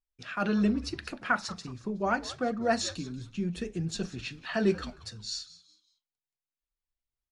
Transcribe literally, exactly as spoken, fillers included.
had a limited capacity for widespread rescues due to insufficient helicopters.